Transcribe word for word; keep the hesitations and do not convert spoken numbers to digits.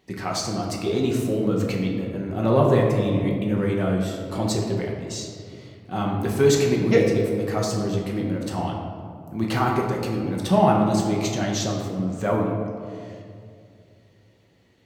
the customer to get any form of commitment. And, and I love the Anthony Iannarino's concept around this. Um, the first commitment we yep. need to get from the customer is a commitment of time. And we can't get that commitment of time unless we exchange some form of value.